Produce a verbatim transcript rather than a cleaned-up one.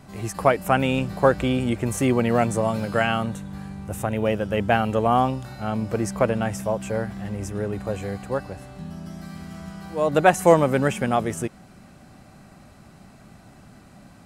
He's quite funny, quirky. You can see when he runs along the ground the funny way that they bound along, um, but he's quite a nice vulture and he's a really pleasure to work with. Well, the best form of enrichment, obviously,